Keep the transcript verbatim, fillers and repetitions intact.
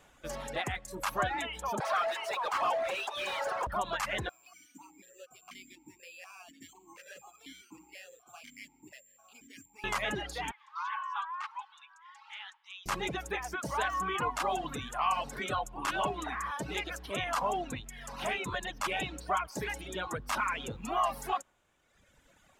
They act too friendly. Sometimes it take about eight years to become an enemy. Energy. Niggas think success mean a rollie. I'll be Uncle Lonely. Niggas can't hold me. Came in the game, drop sixty and retire. Motherfucker.